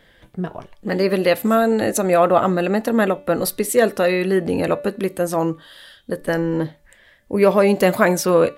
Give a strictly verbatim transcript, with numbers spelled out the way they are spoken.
mål. Men det är väl därför man, som jag då, anmäler mig till de här loppen. Och speciellt har ju Lidingöloppet blivit en sån liten... Och jag har ju inte en chans att